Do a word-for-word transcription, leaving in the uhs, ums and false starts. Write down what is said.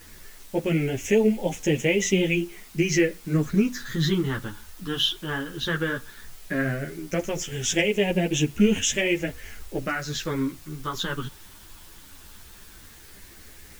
op een film of tv-serie die ze nog niet gezien hebben. Dus uh, ze hebben uh, dat wat ze geschreven hebben, hebben ze puur geschreven op basis van wat ze hebben